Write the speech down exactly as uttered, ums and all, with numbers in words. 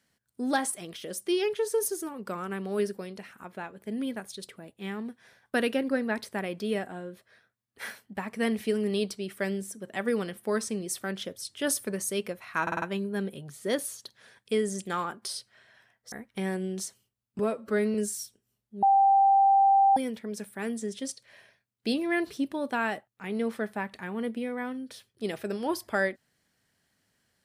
less anxious. The anxiousness is not gone. I'm always going to have that within me. That's just who I am. But again, going back to that idea of back then feeling the need to be friends with everyone and forcing these friendships just for the sake of having them exist is not. And what brings me in terms of friends is just being around people that I know for a fact I want to be around. You know, for the most part,